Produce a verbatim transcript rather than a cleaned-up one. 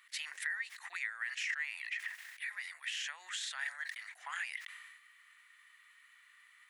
seemed very queer and strange. Everything was so silent and quiet.